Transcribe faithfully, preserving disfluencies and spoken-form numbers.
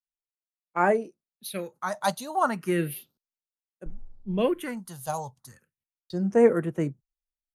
I so I I do wanna give uh, Mojang developed it, didn't they, or did they